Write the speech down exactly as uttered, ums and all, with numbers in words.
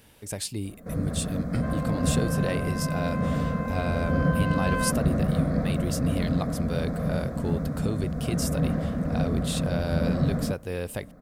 It's actually in which um, you come on the show today is uh, um, in light of a study that you made recently here in Luxembourg uh, called the COVID Kids Study, uh, which uh, looks at the effect